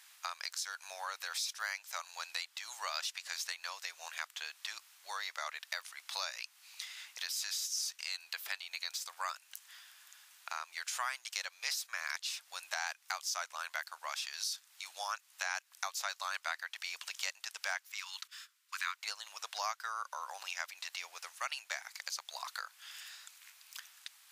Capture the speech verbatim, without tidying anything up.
um, exert more of their strength on when they do rush because they know they won't have to do worry about it every play. It assists in defending against the run. Um, you're trying to get a mismatch when that outside linebacker rushes. You want that outside linebacker to be able to get into the backfield without dealing with a blocker or only having to deal with a running back as a blocker.